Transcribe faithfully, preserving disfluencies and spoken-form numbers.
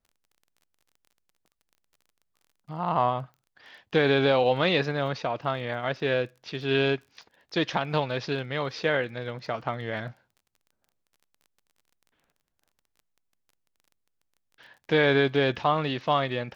啊，对对对，我们也是那种小汤圆，而且其实最传统的是没有馅儿的那种小汤圆。对对对，汤里放一点